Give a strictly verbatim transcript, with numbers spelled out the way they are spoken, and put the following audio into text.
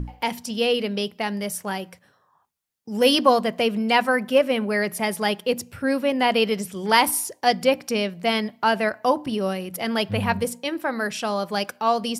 F D A to make them this like label that they've never given, where it says like it's proven that it is less addictive than other opioids. And like they have this infomercial of like all these